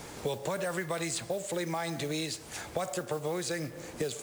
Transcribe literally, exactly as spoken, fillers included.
will put everybody's, hopefully, mind to ease. What they're proposing is